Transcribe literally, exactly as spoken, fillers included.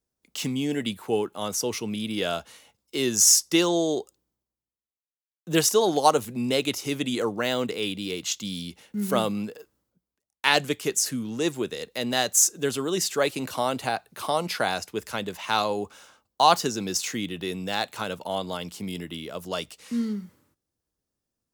community quote on social media is still, there's still a lot of negativity around A D H D mm-hmm. from advocates who live with it. And that's, there's a really striking contact, contrast with kind of how autism is treated in that kind of online community of like, mm.